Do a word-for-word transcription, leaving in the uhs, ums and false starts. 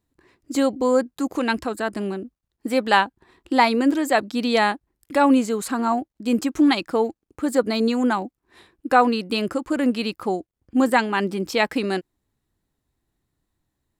जोबोद दुखु नांथाव जादोंमोन जेब्ला लाइमोन रोजाबगिरिया गावनि जौसाङाव दिन्थिफुंनायखौ फोजोबनायनि उनाव गावनि देंखो फोरोंगिरिखौ मोजां मान दिन्थियाखैमोन।